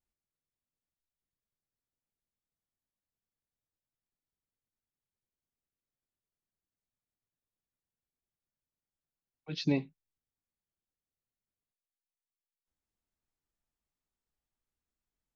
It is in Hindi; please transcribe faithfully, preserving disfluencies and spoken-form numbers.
कुछ नहीं।